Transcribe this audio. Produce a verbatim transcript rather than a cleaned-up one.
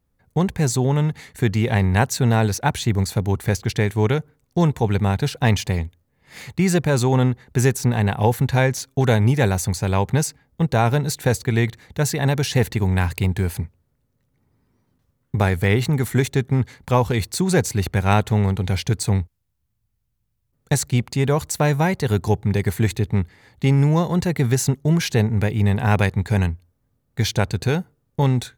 und Personen, für die ein nationales Abschiebungsverbot festgestellt wurde, unproblematisch einstellen. Diese Personen besitzen eine Aufenthalts- oder Niederlassungserlaubnis und darin ist festgelegt, dass sie einer Beschäftigung nachgehen dürfen. Bei welchen Geflüchteten brauche ich zusätzlich Beratung und Unterstützung? Es gibt jedoch zwei weitere Gruppen der Geflüchteten, die nur unter gewissen Umständen bei ihnen arbeiten können: Gestattete und